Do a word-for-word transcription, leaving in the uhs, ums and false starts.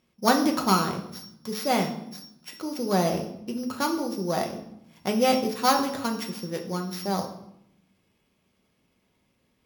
One declines, descends, trickles away, even crumbles away, and yet is hardly conscious of it oneself.